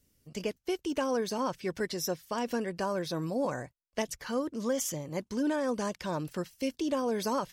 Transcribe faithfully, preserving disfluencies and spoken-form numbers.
To get fifty dollars off your purchase of five hundred dollars or more, that's code LISTEN at Blue Nile dot com for fifty dollars off